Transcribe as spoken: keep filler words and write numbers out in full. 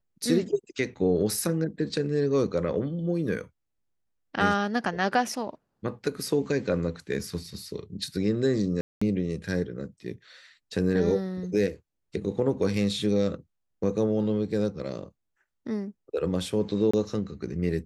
うん。釣り系って結構おっさんがやってるチャンネルが多いから重いのよ。編集ああ、なんか長そ全く爽快感なくて、そうそうそう。ちょっと現代人が見るに耐えるなっていうチャンネう。ルが多いうん。ので、結構この子は編集が若者向けだから、だかうん。らまあショート動画感覚で見れ